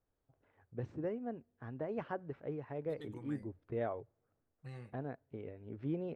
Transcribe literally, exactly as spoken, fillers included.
بس دايما عند اي حد في اي حاجه، في الايجو نجوميه. بتاعه. امم. انا يعني فيني